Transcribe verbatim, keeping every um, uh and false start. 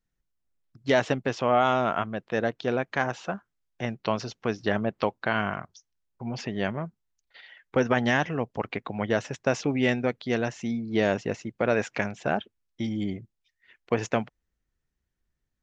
Ya se empezó a, a meter aquí a la casa, entonces pues ya me toca, ¿cómo se llama? Pues bañarlo, porque como ya se está subiendo aquí a las sillas y así para descansar, y pues está un